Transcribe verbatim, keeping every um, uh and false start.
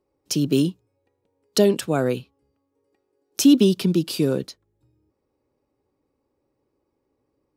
T B. Don't worry. T B can be cured.